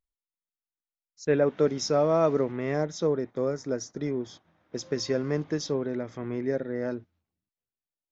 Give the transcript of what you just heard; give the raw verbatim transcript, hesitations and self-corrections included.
Se le autorizaba a bromear sobre todas las tribus, especialmente sobre la familia real.